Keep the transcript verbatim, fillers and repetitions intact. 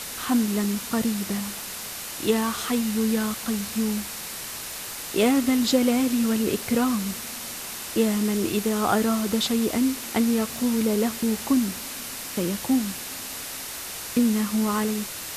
حملا قريبا يا حي يا قيوم يا ذا الجلال والإكرام يا من إذا أراد شيئا أن يقول له كن فيكون إنه عليك